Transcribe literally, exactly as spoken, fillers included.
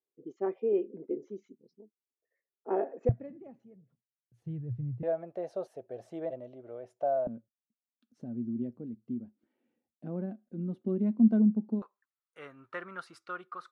aprendizaje intensísimos, ¿no? Ah, se aprende haciendo. Sí, definitivamente eso se percibe en el libro, esta sabiduría colectiva. Ahora, ¿nos podría contar un poco, en términos históricos,